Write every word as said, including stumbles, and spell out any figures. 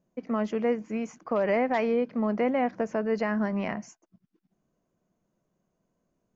یک ماژول زیست کره و یک مدل اقتصاد جهانی است.